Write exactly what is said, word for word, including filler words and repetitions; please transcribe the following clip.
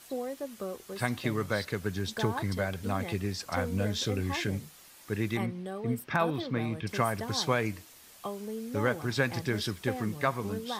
before the boat was Thank finished, you, Rebecca, for just God talking about it like it is. I have no solution, but it im impels me to try to persuade the representatives of different governments